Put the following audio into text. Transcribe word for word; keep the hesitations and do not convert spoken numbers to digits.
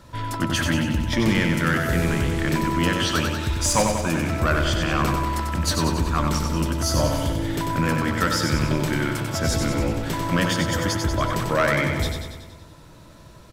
between julienne very thinly, and we actually salt the radish down until it becomes a little bit soft, and then we dress it in a little bit of sesame oil, and we actually twist it like a braid.